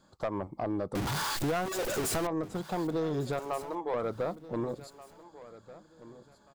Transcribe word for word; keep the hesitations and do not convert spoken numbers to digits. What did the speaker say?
Tamam, anladım. Yani sen anlatırken bile heyecanlandım bu arada. Onu